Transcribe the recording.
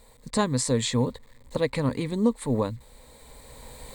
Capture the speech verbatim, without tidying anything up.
The time is so short that I cannot even look for one.